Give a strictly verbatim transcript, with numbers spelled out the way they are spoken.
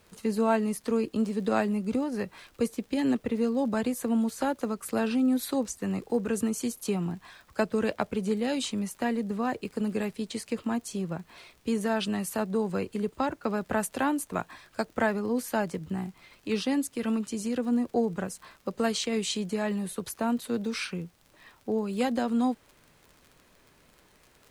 Визуальный строй индивидуальной грезы постепенно привело Борисова-Мусатова к сложению собственной образной системы, в которой определяющими стали два иконографических мотива – пейзажное садовое или парковое пространство, как правило усадебное, и женский романтизированный образ, воплощающий идеальную субстанцию души. О, я давно